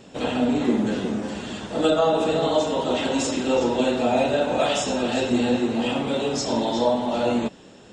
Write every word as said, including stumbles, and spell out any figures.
حميد مجيد. أما بعد فإن أصدق الحديث كتاب الله تعالى وأحسن الهدي هدي محمد صلى الله عليه وسلم